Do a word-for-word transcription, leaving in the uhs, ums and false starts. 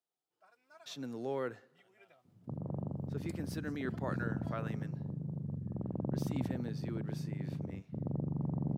In the Lord. So if you consider me your partner, Philemon, receive him as you would receive me.